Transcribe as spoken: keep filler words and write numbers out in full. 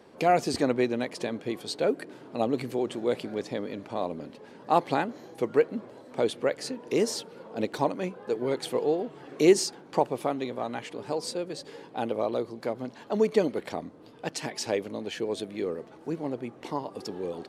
Gareth is going to be the next M P for Stoke, and I'm looking forward to working with him in Parliament. Our plan for Britain post-Brexit is an economy that works for all, is proper funding of our National Health Service and of our local government, and we don't become a tax haven on the shores of Europe. We want to be part of the world.